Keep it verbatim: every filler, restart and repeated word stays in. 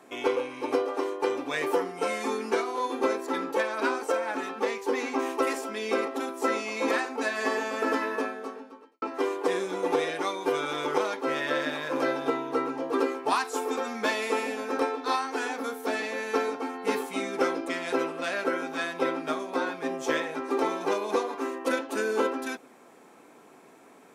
Away from you, no words can tell how sad it makes me. Kiss me, Tootsie, and then do it over again. Watch for the mail, I'll never fail. If you don't get a letter, then you know I'm in jail. Oh, oh, oh, toot, toot, toot.